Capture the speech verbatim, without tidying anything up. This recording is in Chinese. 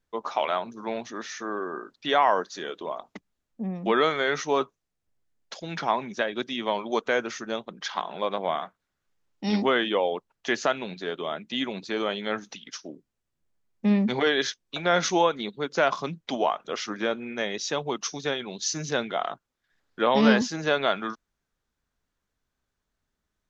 个考量之中是是第二阶段。嗯我认为说，通常你在一个地方如果待的时间很长了的话，你嗯会有这三种阶段。第一种阶段应该是抵触，你嗯会应该说你会在很短的时间内先会出现一种新鲜感，然后在嗯新鲜感之